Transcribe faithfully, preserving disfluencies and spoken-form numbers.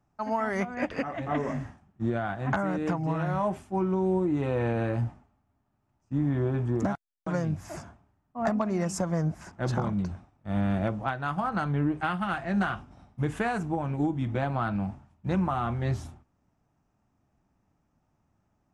Don't worry. Yeah, and they'll follow yeah T V radio. Seventh. Ebony the seventh. Ebony. Eh, na ho na me aha e na me first born Obi Bema no. Ne ma miss